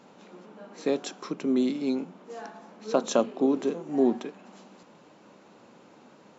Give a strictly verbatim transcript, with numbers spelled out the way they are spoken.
That put me in such a good mood.